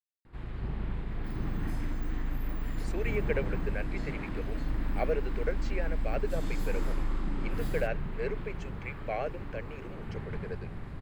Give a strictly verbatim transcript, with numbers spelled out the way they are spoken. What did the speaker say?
சூரிய கடவுளுக்கு நன்றி தெரிவிக்கவும் அவரது தொடர்ச்சியான பாதுகாப்பை பெறவும் இந்துக்களால் நெருப்பை சுற்றி பாலும் தண்ணீரும் ஊற்றப்படுகிறது.